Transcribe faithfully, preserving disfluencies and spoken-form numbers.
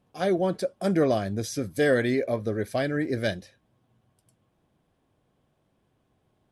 I want to underline the severity of the refinery event.